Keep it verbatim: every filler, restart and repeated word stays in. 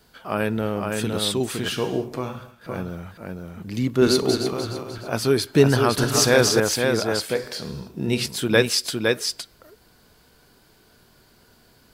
eine, eine philosophische Oper, eine, eine Liebesoper. Also es beinhaltet also sehr, sehr, sehr viele Aspekte. Nicht zuletzt, nicht zuletzt